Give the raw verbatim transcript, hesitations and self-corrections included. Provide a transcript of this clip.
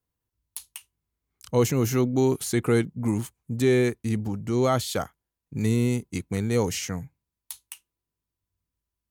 Ọ̀ṣun-Òṣogbo Sacred Grove jẹ́ ibùdó àṣà ní ìpínlẹ̀ Ọ̀ṣun.